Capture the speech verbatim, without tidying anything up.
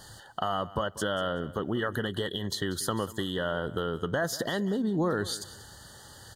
Uh, but uh, but we are going to get into some of the, uh, the the best and maybe worst